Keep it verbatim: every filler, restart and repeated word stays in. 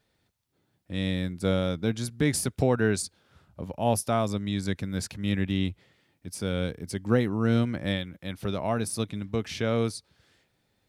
And uh, they're just big supporters of all styles of music in this community. It's a it's a great room, and, and for the artists looking to book shows,